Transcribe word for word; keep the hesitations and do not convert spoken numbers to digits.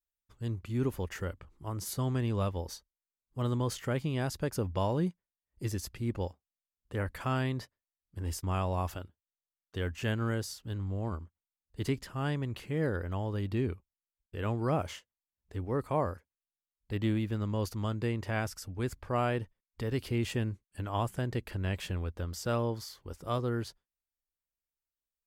and beautiful trip on so many levels. One of the most striking aspects of Bali is its people. They are kind and they smile often. They are generous and warm. They take time and care in all they do. They don't rush. They work hard. They do even the most mundane tasks with pride, dedication, and authentic connection with themselves, with others.